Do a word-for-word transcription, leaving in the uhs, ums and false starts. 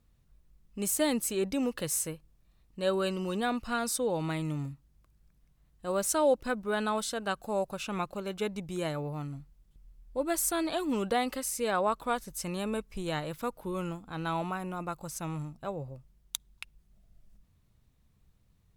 Ne senti edi mu kɛse, na ɛwɔ animonyam paa nso wɔ ɔman no mu. Ɛwɔ sɛ wopɛ bra na wohyɛ da kɔɔ kɔhwɛ makɔlagya a ɛwɔ hɔ no. Wobɛsan ehunu dan kɛse a wakora tete nneɛma pii a ɛfa kuro no anaa ɔman no abakɔsɛm ho ɛwɔ hɔ.